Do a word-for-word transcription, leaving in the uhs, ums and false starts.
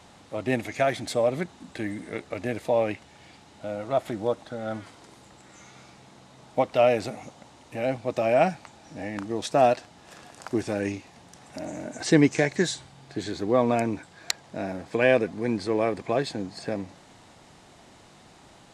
identification side of it to identify uh, roughly what um, what day is, you know, what they are, and we'll start with a uh, semi-cactus. This is a well-known uh, flower that wins all over the place, and it's um,